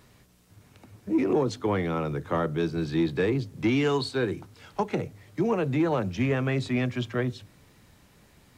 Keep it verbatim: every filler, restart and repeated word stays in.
You know what's going on in the car business these days? Deal City. Okay, you want a deal on G M A C interest rates?